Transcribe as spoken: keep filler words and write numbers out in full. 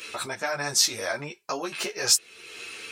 ڕخنەکانیان چییە؟ ینی ئەوەی کە ئێستا